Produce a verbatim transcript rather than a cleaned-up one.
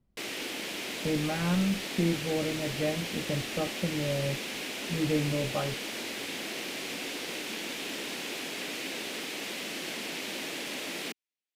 A man skateboarding against a construction wall using no bike.